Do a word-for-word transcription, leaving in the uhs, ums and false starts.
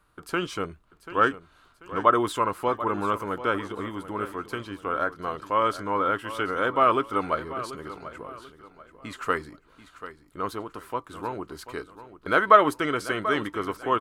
attention, attention right? Attention. Nobody was trying to fuck Nobody with him or nothing like that. He's, he was doing it for attention. He started acting out in class and all that extra shit. And everybody looked at him like, yo, this nigga's on drugs. He's crazy. He's crazy. You know what I'm saying? What the fuck is wrong with this kid? And everybody was thinking the same thing because, of course,